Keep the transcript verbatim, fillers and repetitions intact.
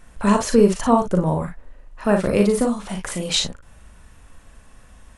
Perhaps we have taught them more. However, it is all vexation.